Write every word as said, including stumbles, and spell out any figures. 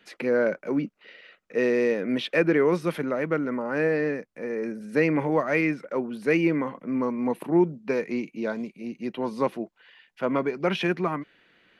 تكتيكية قوي. آه، مش قادر يوظف اللعيبة اللي معاه آه، زي ما هو عايز أو زي ما المفروض يعني ي- يتوظفوا. فما بيقدرش يطلع